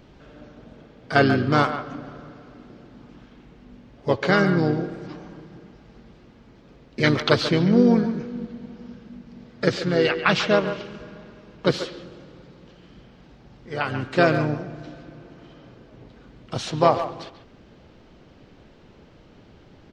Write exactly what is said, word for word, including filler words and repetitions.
الماء. وكانوا ينقسمون اثني عشر قسم، يعني كانوا أسباط.